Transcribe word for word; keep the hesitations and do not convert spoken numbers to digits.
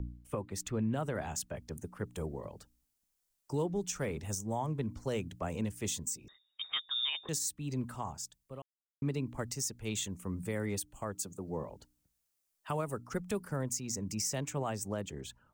focus to another aspect of the crypto world. Global trade has long been plagued by inefficiencies, not just speed and cost, but also limiting participation from various parts of the world. However, cryptocurrencies and decentralized ledgers